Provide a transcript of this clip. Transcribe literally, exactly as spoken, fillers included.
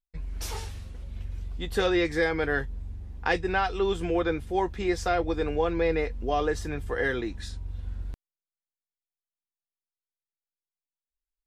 You tell the examiner, I did not lose more than four P S I within one minute while listening for air leaks.